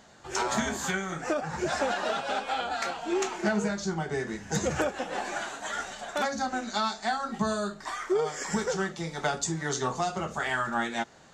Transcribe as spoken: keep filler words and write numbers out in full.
Too soon. That was actually my baby. Ladies and gentlemen, uh, Aaron Berg uh, quit drinking about two years ago. Clap it up for Aaron right now.